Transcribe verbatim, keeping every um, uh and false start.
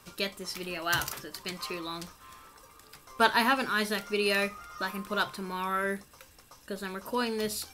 get this video out because it's been too long. But I have an Isaac video that I can put up tomorrow because I'm recording this